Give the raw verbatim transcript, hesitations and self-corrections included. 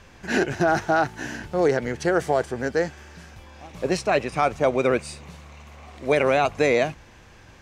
Oh, you had me terrified for a minute there. At this stage, it's hard to tell whether it's wetter out there